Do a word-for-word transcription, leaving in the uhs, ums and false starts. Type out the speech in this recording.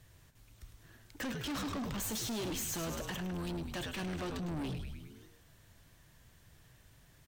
Cliciwch o gwmpas y llun isod er mwyn darganfod mwy.